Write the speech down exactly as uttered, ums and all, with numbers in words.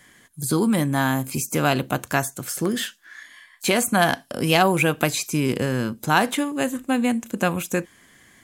в Зуме на фестивале подкастов «Слышь». Честно, я уже почти э, плачу в этот момент, потому что